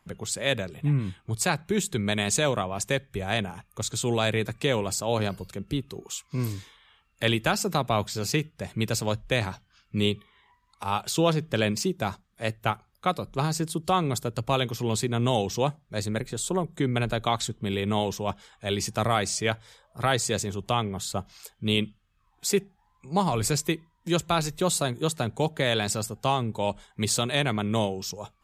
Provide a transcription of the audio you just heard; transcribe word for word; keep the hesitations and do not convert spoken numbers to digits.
kuin se edellinen. Mm. Mutta sä et pysty menemään seuraavaa steppiä enää, koska sulla ei riitä keulassa ohjaanputken pituus. Mm. Eli tässä tapauksessa sitten, mitä sä voit tehdä, niin äh, suosittelen sitä, että katot vähän sit sun tangosta, että paljonko sulla on siinä nousua. Esimerkiksi jos sulla on kymmenen tai kaksikymmentä milliä nousua, eli sitä raissia, raissia siinä sun tangossa, niin sit mahdollisesti, jos pääsit jossain, jostain kokeilemaan sellaista tankoa, missä on enemmän nousua,